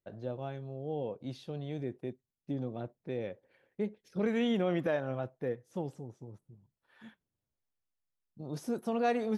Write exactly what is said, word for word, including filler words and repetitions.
じゃがいもを一緒に茹でてっていうのがあって、え、それでいいのみたいなのがあって、そうそうそうそう。薄、その代わり